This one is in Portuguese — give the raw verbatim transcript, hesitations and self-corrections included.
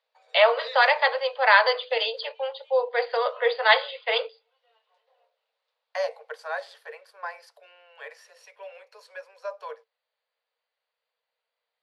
É uma história a cada temporada diferente, com, tipo, perso- personagens diferentes? É, com personagens diferentes, mas com eles reciclam muito os mesmos atores.